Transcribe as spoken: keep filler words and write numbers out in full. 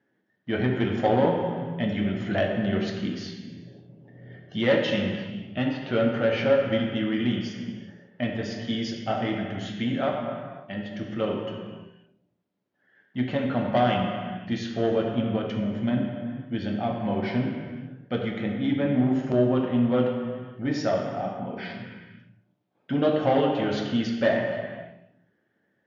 Your hip will follow and you will flatten your skis. The edging and turn pressure will be released and the skis are able to speed up and to float. You can combine this forward-inward movement with an up motion, but you can even move forward-inward without up motion. Do not hold your skis back.